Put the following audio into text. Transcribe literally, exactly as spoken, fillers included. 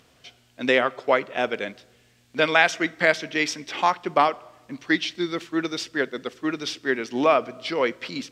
And they are quite evident. And then last week, Pastor Jason talked about and preached through the fruit of the Spirit, that the fruit of the Spirit is love, joy, peace,